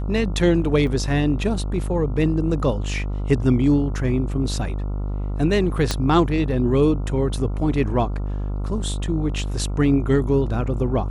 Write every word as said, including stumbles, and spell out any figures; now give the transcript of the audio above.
Ned turned to wave his hand just before a bend in the gulch hid the mule train from sight, and then Chris mounted and rode towards the pointed rock, close to which the spring gurgled out of the rock.